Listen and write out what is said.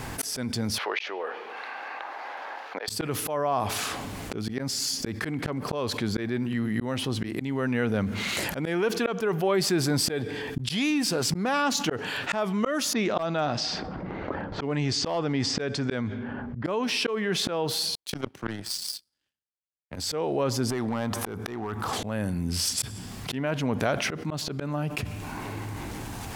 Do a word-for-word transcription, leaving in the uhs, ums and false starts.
sentence for sure. They stood afar off. It was against, they couldn't come close because they didn't, you, you weren't supposed to be anywhere near them. And they lifted up their voices and said, Jesus, Master, have mercy on us. So when he saw them, he said to them, go show yourselves to the priests. And so it was as they went that they were cleansed. Can you imagine what that trip must have been like?